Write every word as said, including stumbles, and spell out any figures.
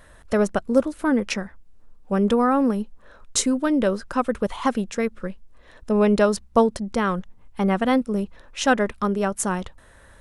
There was but little furniture, one door only, two windows covered with heavy drapery, the windows bolted down and evidently shuttered on the outside.